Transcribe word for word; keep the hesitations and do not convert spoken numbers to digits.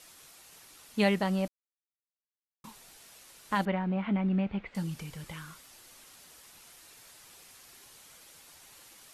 열방의 아브라함의 하나님의 백성이 되도다.